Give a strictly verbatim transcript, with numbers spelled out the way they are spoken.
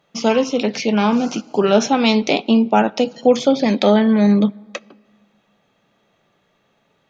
Un profesor seleccionado meticulosamente imparte cursos en todo el mundo.